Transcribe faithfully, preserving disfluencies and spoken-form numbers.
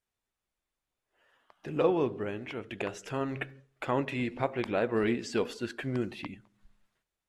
The Lowell branch of the Gaston County Public Library serves this community.